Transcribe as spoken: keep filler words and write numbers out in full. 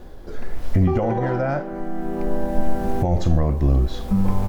If you don't hear that, Lonesome Road Blues.